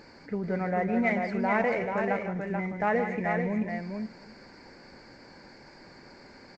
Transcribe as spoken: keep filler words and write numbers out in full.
Includono la linea insulare e quella continentale fino ai Monti